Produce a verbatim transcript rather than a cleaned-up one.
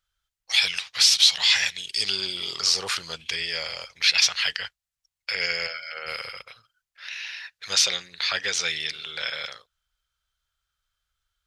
حلو، بس بصراحة يعني الظروف المادية مش أحسن حاجة. آه، مثلا حاجة زي ال-